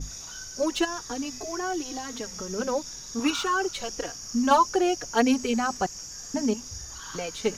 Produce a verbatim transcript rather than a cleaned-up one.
ઊંચા અને કુણા લીલા જંગલોનો વિશાળ છત્ર નોકરેક અને તેના પત્નીને લે છે.